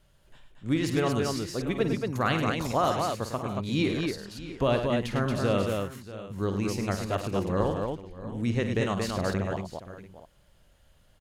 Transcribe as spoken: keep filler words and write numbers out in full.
We just been on this, on this like, we've been, we've been grinding, grinding clubs, clubs for fucking years. years. But, but in terms, in terms of, of releasing our stuff to the world, we had been on starting blocks.